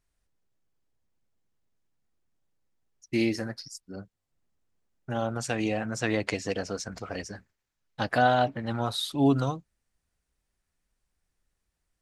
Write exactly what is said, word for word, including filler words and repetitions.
Sí, suena chistoso. No, no sabía, no sabía que ese era su acento fresa. Acá tenemos uno.